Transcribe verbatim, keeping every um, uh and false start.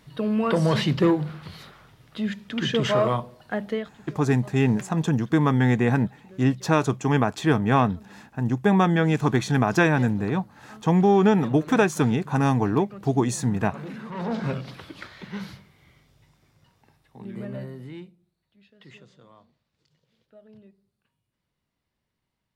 Ton mois-ci-to touchera à terre. 십 퍼센트인 삼천육백만 명에 대한 일 차 접종을 마치려면 한 육백만 명이 더 백신을 맞아야 하는데요. 정부는 목표 달성이 가능한 걸로 보고 있습니다.